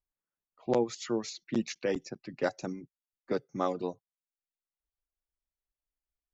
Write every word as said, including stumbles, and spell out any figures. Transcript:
Close through speech data to get a good model.